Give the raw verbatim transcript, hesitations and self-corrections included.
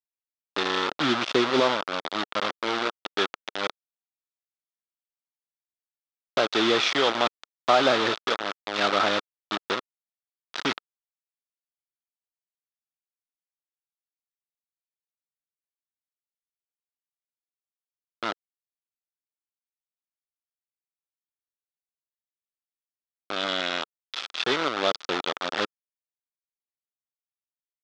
e, iyi bir şey bulamam. Yani. Sadece yaşıyor olmak, hala yaşıyor olmak dünyada hayat. Ee, şey mi varsayacağım? Yani